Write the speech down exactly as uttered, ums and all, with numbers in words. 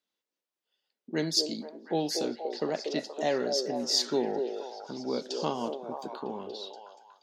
Rimsky also corrected errors in the score and worked hard with the chorus.